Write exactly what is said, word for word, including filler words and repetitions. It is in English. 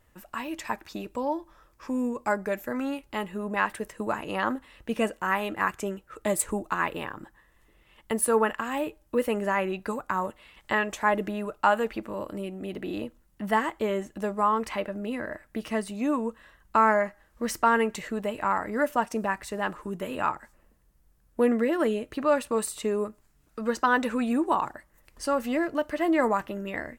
I attract people who are good for me and who match with who I am because I am acting as who I am. And so when I, with anxiety, go out and try to be what other people need me to be, that is the wrong type of mirror because you are responding to who they are. You're reflecting back to them who they are. When really, people are supposed to respond to who you are. So if you're, let's pretend you're a walking mirror.